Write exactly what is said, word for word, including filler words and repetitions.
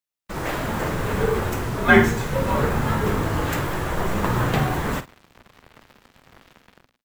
Next.